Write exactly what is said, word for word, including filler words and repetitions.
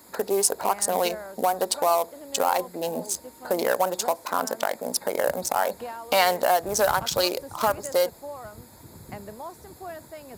produce approximately one to twelve dried beans per year, one to twelve pounds of dried beans per year, I'm sorry. And uh, these are actually harvested. And the most important thing is